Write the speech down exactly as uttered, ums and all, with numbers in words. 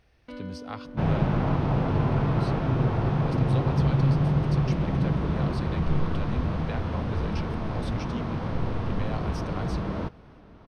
Dem missachten aus dem Sommer zweitausendfünfzehn spektakulär aus Energieunternehmen und Bergbaugesellschaften ausgestiegen, die mehr als dreißig